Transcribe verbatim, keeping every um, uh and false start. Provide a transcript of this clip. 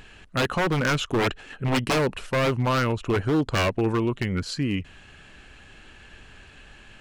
I called an escort, and we galloped five miles to a hilltop overlooking the sea.